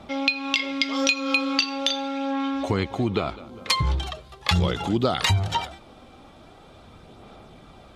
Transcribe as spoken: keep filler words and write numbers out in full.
Ko je kuda? Ko je kuda?